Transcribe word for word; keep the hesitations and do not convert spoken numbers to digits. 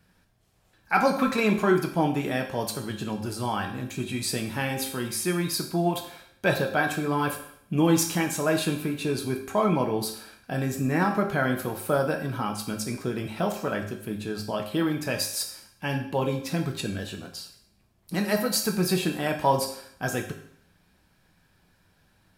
Apple quickly improved upon the AirPods' original design, introducing hands-free Siri support, better battery life, noise cancellation features with Pro models, and is now preparing for further enhancements, including health-related features like hearing tests and body temperature measurements. In efforts to position AirPods as a